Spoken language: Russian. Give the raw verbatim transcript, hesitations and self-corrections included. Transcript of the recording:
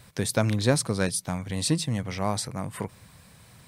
То есть там нельзя сказать, там, принесите мне, пожалуйста, там, фрукты.